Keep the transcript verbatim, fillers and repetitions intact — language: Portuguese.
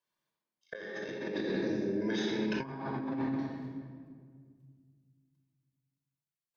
É, mas sim,